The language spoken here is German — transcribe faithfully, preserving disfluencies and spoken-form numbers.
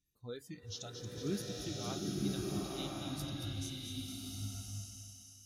Käufe entstanden größte private Energieinstitute.